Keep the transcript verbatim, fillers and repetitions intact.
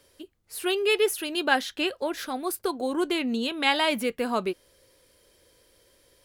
শৃঙ্গেরি শ্রীনিবাসকে ওর সমস্ত গরুদের নিয়ে মেলায় যেতে হবে।